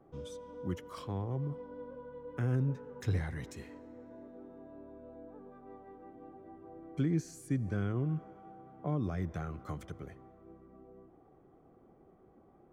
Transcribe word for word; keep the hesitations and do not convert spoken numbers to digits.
with calm and clarity. Please sit down or lie down comfortably.